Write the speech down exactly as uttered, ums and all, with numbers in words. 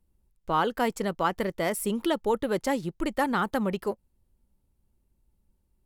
பால் காய்ச்சின பாத்திரத்த சிங்க்ல போட்டு வச்சா இப்படித்தான் நாத்தம் அடிக்கும்.